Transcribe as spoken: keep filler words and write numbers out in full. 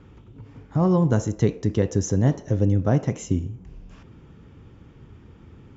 How long does it take to get to Sennett Avenue by taxi?